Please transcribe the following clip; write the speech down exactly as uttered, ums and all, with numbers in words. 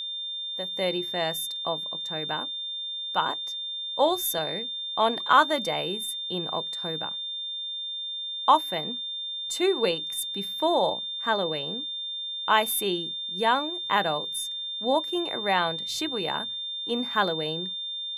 the thirty-first of October, but also on other days in October. Often, two weeks before Halloween, I see young adults walking around Shibuya in Halloween